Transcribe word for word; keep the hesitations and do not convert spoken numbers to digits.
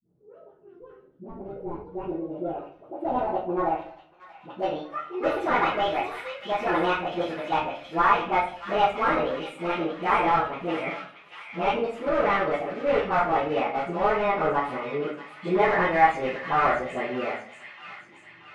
Yeah, but it's uh, yeah, you need it. Let's take a look at another activity. This is one of my favorites, just from a math education perspective. Why? Because it has quantities, and I can drive it all with my finger. And I can just screw around with a really powerful idea that's more than or less than. And you, you never underestimate the power of this idea.